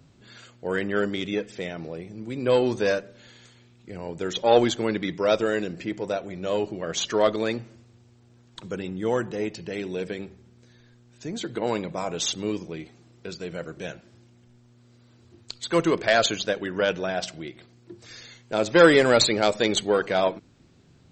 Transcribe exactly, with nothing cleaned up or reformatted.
or in your immediate family. And we know that, you know, there's always going to be brethren and people that we know who are struggling. But in your day-to-day living, things are going about as smoothly as they've ever been. Let's go to a passage that we read last week. Now, it's very interesting how things work out.